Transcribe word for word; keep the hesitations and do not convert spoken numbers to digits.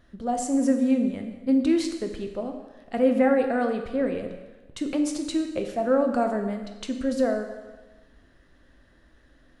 Blessings of union induced the people, at a very early period, to institute a federal government to preserve